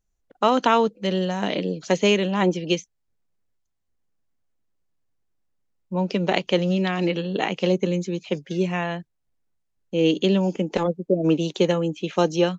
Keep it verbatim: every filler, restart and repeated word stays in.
اه، تعوض ال- الخسائر اللي عندي في جسمي. ممكن بقى تكلمينا عن الاكلات اللي انت بتحبيها؟ ايه اللي ممكن تقعدي تعمليه كده وانتي فاضية؟